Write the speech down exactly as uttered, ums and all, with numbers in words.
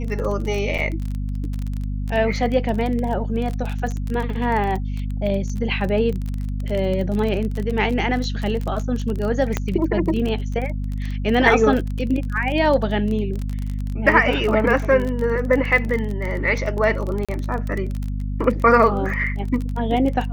في الأغنية يعني. آه وشادية كمان لها أغنية تحفة اسمها آه سيد الحبايب. آه يا ضنايا انت دي، مع ان انا مش مخلفة اصلا، مش متجوزة، بس بتوديني احساس ان انا اصلا أيوة ابني معايا وبغني له. ده يعني حقيقي، تحفة وانا اصلا بحب بنحب ن- نعيش اجواء الاغنية، مش عارفة ليه بالفراغ. اه يعني اغاني تحفة